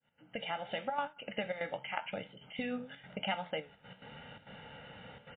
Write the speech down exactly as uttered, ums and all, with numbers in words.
the cattle say rock. If their variable cat choice is two, the cattle say